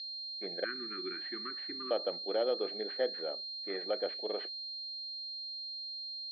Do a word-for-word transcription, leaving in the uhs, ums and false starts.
tindran una duració màxima de la temporada dos mil setze, que és la que es correspon